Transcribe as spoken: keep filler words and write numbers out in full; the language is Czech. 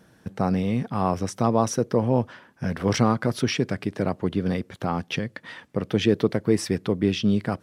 Tany a zastává se toho Dvořáka, což je taky teda podivnej ptáček, protože je to takový světoběžník a